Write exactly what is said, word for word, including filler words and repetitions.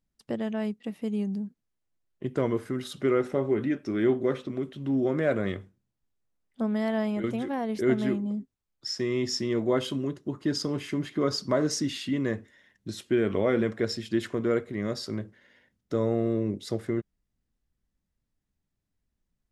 super-herói preferido? Então, meu filme de super-herói favorito, eu gosto muito do Homem-Aranha. Homem-Aranha, Eu, tem di- vários eu também, digo, né? sim, sim, eu gosto muito porque são os filmes que eu ass- mais assisti, né? De super-herói. Eu lembro que eu assisti desde quando eu era criança, né? Então, são filmes